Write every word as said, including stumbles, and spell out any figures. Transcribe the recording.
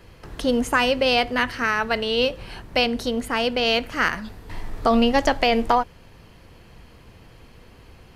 king size bed นะคะวันนี้เป็น king size bed ค่ะตรงนี้ก็จะเป็นโต๊ะ